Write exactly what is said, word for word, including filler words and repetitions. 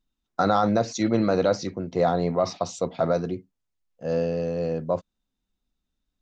انا عن نفسي يومي المدرسي كنت يعني بصحى الصبح بدري. أه